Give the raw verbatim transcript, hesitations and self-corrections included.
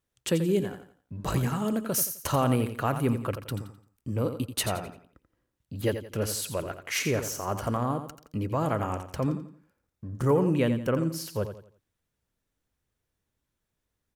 चयेन भयानकस्थाने कार्यं कर्तुं न इच्छामि, यत्र स्वलक्ष्यसाधनात् निवारणार्थं ड्रोण्यन्त्रं स्व